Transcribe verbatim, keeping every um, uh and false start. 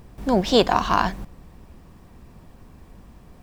หนูผิดเหรอคะ